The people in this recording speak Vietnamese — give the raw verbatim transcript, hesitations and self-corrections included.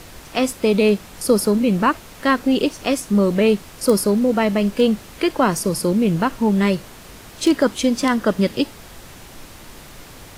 ét tê đê, xổ số miền Bắc, ca quy ích ét em bê, xổ số Mobile Banking, kết quả xổ số miền Bắc hôm nay. Truy cập chuyên trang cập nhật X